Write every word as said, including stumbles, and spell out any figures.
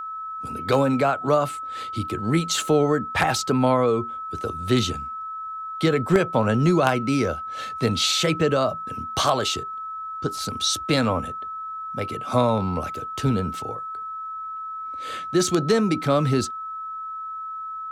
When the going got rough, he could reach forward past tomorrow with a vision. Get a grip on a new idea, then shape it up and polish it. Put some spin on it. Make it hum like a tuning fork. This would then become his